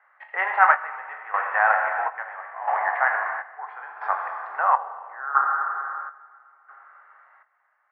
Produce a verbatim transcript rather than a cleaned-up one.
Anytime I say manipulate data, people look at me like, oh, you're trying to force it into something. No, you're